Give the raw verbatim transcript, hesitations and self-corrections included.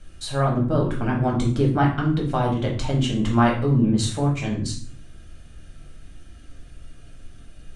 her on the boat when I want to give my undivided attention to my own misfortunes.